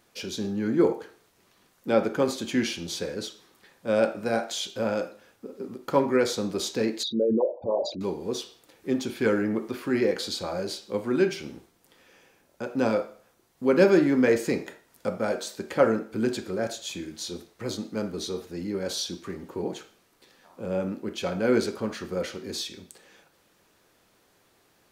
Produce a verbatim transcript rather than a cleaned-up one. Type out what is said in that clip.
in New York. Now, the Constitution says uh, that uh, Congress and the states may not pass laws interfering with the free exercise of religion. Uh, now, whatever you may think about the current political attitudes of present members of the U S Supreme Court, um, which I know is a controversial issue,